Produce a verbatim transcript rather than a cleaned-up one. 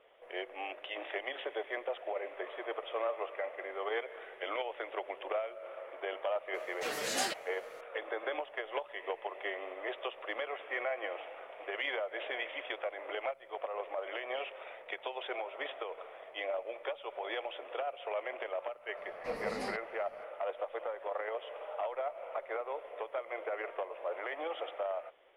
Eh, quince mil setecientas cuarenta y siete personas los que han querido ver el nuevo centro cultural del Palacio de Cibeles. Eh, entendemos que es lógico porque en estos primeros cien años de vida de ese edificio tan emblemático para los madrileños, que todos hemos visto y en algún caso podíamos entrar solamente en la parte que hacía referencia a la estafeta de correos, ahora ha quedado totalmente abierto a los madrileños hasta